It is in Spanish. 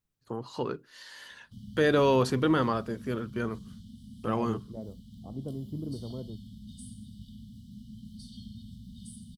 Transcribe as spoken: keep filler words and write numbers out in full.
Como, joder. Pero siempre me llama la atención el piano. Pero Claro, bueno. claro. A mí también siempre me llamó la atención.